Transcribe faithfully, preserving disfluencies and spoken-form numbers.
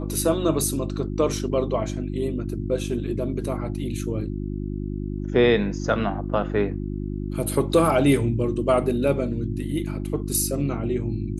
سمنة بس ما تكترش برضو، عشان ايه ما تبقاش الإيدام بتاعها تقيل شوية. فين السمنة احطها فين؟ هتحطها عليهم برضو بعد اللبن والدقيق، هتحط السمنة عليهم